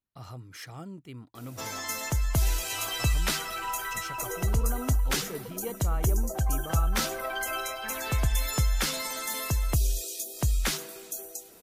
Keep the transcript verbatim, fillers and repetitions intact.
अहं शान्तिम् अनुभवामि यदा अहं चषकपूर्णम् औषधीयचायं पिबामि।